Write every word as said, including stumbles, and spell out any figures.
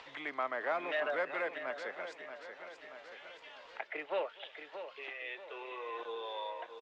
έγκλημα μεγάλο που δεν πρέπει να ξεχαστεί. Ακριβώς. Και το